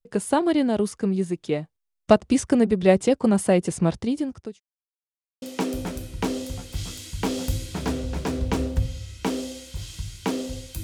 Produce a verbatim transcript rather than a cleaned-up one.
Саммари на русском языке. Подписка на библиотеку на сайте смарт ридинг точка ру.